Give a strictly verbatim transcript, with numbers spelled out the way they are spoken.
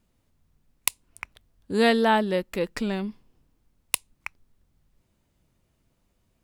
Ɣe la le keklẽm.